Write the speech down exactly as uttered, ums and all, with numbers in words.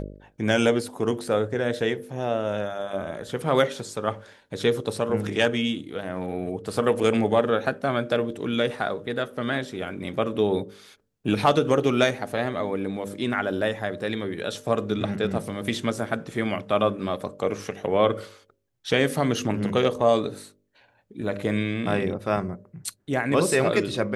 ان انا لابس كروكس او كده، شايفها شايفها وحشه الصراحه. شايفه تصرف مم. غبي وتصرف غير مبرر. حتى ما انت لو بتقول لائحه او كده فماشي يعني، برضو اللي حاطط برضو اللائحه فاهم، او اللي موافقين على اللائحه بالتالي ما بيبقاش فرد اللي حاططها، مم. فما فيش مثلا حد فيهم معترض ما فكروش في الحوار. شايفها مش مم. منطقيه خالص. لكن ايوه فاهمك. يعني بص، بص هي ممكن هقول. تشبه